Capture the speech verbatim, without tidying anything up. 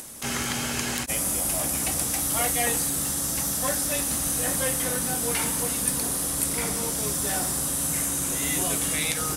Thank you so much. Alright guys, first thing, everybody's got to remember what you, what you do before the roll goes down. The, the fader.